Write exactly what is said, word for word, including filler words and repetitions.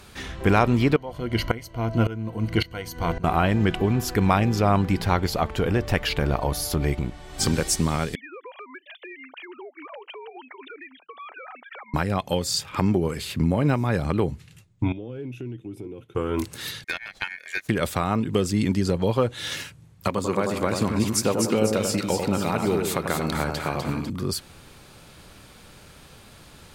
Wir laden jede Woche Gesprächspartnerinnen und Gesprächspartner ein, mit uns gemeinsam die tagesaktuelle Textstelle auszulegen. Zum letzten Mal Meier aus Hamburg. Moin, Herr Meier, hallo. Moin, schöne Grüße nach Köln. Viel erfahren über Sie in dieser Woche, aber soweit ich weiß noch nichts darüber, dass Sie auch eine Radio-Vergangenheit haben. Das